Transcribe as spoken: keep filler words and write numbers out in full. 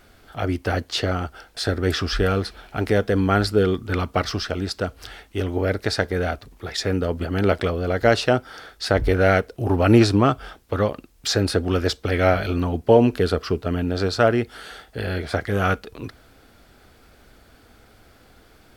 habitatge, serveis socials, han quedat en mans de, de la part socialista. I el govern que s'ha quedat, la Hisenda, òbviament, la clau de la caixa, s'ha quedat urbanisme, però sense voler desplegar el nou P O M, que és absolutament necessari, eh, s'ha quedat